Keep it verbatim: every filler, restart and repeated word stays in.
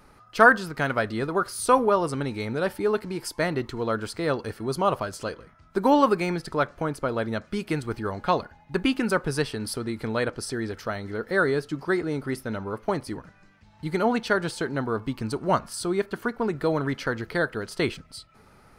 Charge is the kind of idea that works so well as a minigame that I feel it could be expanded to a larger scale if it was modified slightly. The goal of the game is to collect points by lighting up beacons with your own color. The beacons are positioned so that you can light up a series of triangular areas to greatly increase the number of points you earn. You can only charge a certain number of beacons at once, so you have to frequently go and recharge your character at stations.